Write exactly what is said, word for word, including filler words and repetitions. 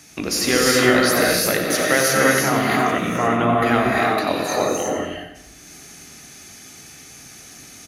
The Sierra Cresta Site Express County from Farnham County, California.